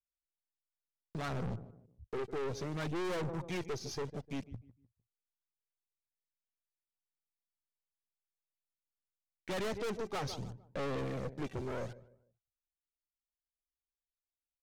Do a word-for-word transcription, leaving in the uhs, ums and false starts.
Claro, pero puede ser una ayuda un poquito, si sea un poquito. ¿Qué harías tú en tu caso? Eh, explícame ahora.